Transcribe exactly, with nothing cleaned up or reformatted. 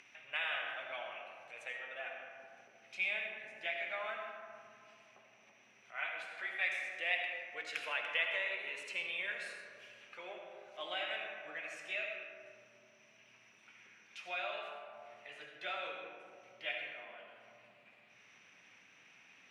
nine, agon. Let's say remember that. ten is decagon. Alright, the prefix is dec, which is like decade, is ten years. Cool. eleven, we're going to skip. twelve is a dodecagon.